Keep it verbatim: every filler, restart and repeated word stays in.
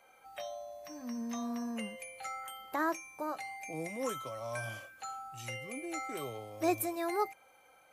うーん、抱っこ重いから自分で行けよ。別に重く